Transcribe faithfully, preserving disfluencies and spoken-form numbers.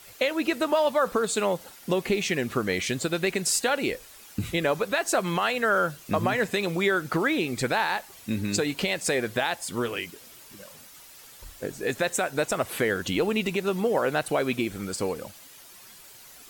And we give them all of our personal location information so that they can study it. You know, but that's a minor, mm-hmm. a minor thing, and we are agreeing to that. Mm-hmm. So you can't say that that's really, you know, it's, it's, that's not that's not a fair deal. We need to give them more, and that's why we gave them this oil.